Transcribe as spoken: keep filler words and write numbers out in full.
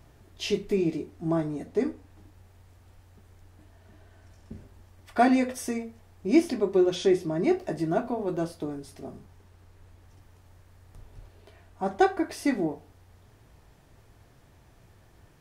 четыре монеты в коллекции, если бы было шесть монет одинакового достоинства. А так как всего